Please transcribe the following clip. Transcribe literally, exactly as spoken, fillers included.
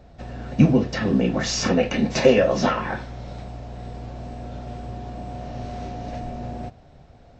You will tell me where Sonic and Tails are.